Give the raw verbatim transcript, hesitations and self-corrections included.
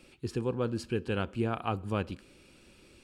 Este vorba despre terapia acvatică.